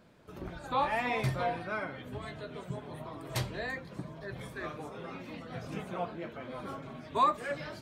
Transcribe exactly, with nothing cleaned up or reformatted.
Stop, hey, stop, stop. Tvojte to komu stop. Next, et se box. Box.